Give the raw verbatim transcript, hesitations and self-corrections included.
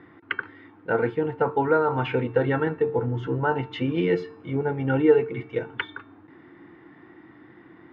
La región está poblada mayoritariamente por musulmanes chiíes y una minoría de cristianos.